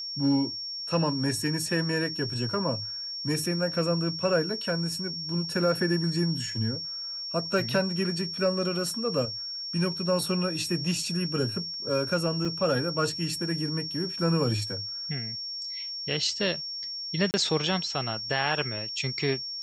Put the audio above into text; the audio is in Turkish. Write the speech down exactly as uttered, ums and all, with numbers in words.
Bu tamam, mesleğini sevmeyerek yapacak ama mesleğinden kazandığı parayla kendisini bunu telafi edebileceğini düşünüyor. Hı Hatta hı. kendi gelecek planları arasında da bir noktadan sonra işte dişçiliği bırakıp e, kazandığı parayla başka işlere girmek gibi planı var işte. Hı. Ya işte yine de soracağım sana değer mi? Çünkü